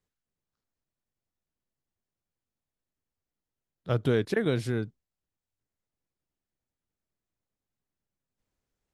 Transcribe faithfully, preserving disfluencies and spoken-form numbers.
啊，对，这个是